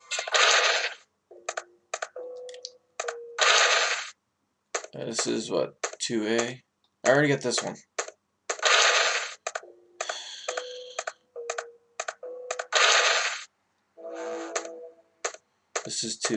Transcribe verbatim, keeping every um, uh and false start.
This is what, two A? I already got this one. This is two.